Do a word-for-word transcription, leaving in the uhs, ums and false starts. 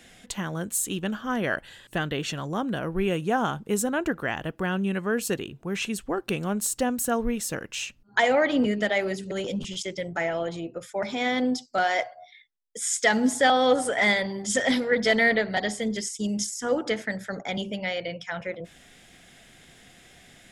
talents even higher. Foundation alumna Ria Ya is an undergrad at Brown University, where she's working on stem cell research. I already knew that I was really interested in biology beforehand, but stem cells and regenerative medicine just seemed so different from anything I had encountered in